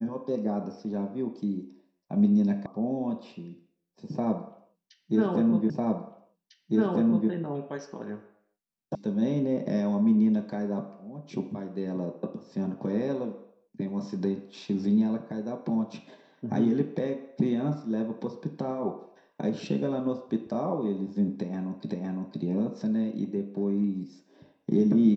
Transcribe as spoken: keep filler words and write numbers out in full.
É uma pegada, você já viu que a menina cai na ponte, você sabe? Esse Não, você não não, viu, sabe? Esse não, você não não viu sei não com a história. também, né? É uma menina cai da ponte, o pai dela tá passeando com ela, tem um acidentezinho, ela cai da ponte. Aí Uhum. ele pega a criança e leva pro hospital. Aí chega lá no hospital, eles internam a criança, né? E depois ele